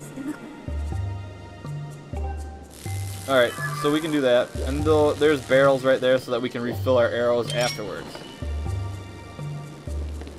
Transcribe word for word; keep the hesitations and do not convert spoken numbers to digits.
Alright, so we can do that. And there's barrels right there so that we can refill our arrows afterwards.